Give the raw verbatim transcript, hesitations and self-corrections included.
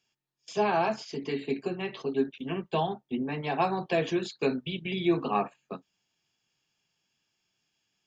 Saas s'était fait connaître depuis longtemps d'une manière avantageuse comme bibliographe.